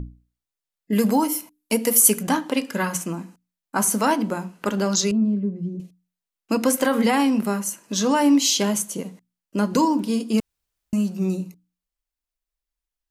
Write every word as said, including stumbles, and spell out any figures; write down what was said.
Любовь – это всегда прекрасно, а свадьба – продолжение любви. Мы поздравляем вас, желаем счастья на долгие и радостные дни.